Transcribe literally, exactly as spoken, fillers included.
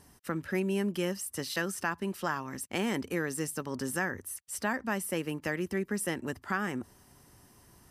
From premium gifts to show-stopping flowers and irresistible desserts, start by saving thirty-three percent with Prime